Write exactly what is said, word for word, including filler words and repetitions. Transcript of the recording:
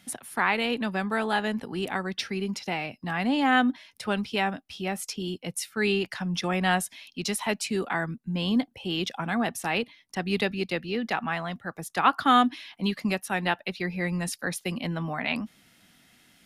Friday, November eleventh. We are retreating today, nine a.m. to one p.m. P S T. It's free. Come join us. You just head to our main page on our website, w w w dot my aligned purpose dot com, and you can get signed up if you're hearing this first thing in the morning.